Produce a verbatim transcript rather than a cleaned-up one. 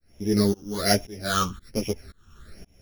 You know, we'll actually have special